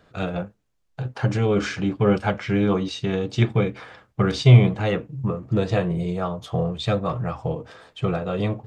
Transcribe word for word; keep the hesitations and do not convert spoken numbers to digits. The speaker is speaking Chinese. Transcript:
呃，他只有实力，或者他只有一些机会或者幸运，他也不不能像你一样从香港然后就来到英国。